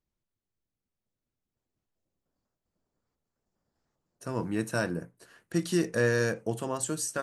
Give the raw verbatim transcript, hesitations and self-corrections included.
Tamam, yeterli. Peki e, otomasyon sistemleri